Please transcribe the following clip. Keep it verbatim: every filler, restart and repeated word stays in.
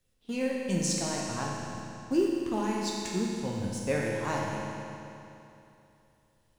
Here in Sky Island, we prize truthfulness very highly.